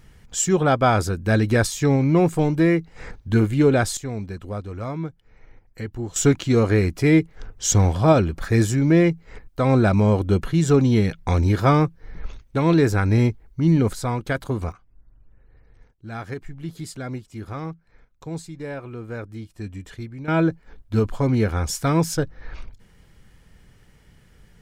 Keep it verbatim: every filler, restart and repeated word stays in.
sur la base d'allégations non fondées de violation des droits de l'homme et pour ce qui aurait été son rôle présumé dans la mort de prisonniers en Iran dans les années mille neuf cent quatre-vingts. La République islamique d'Iran considère le verdict du tribunal de première instance